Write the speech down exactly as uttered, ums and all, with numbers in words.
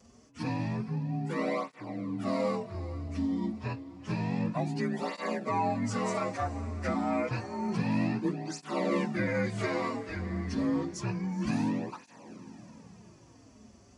Auf dem Regenbaum sitzt ein Kakadu und isst Gummibärchen im Dezember.